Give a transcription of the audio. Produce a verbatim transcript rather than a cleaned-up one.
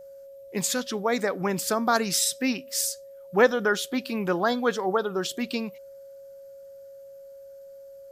in such a way that when somebody speaks, whether they're speaking the language or whether they're speaking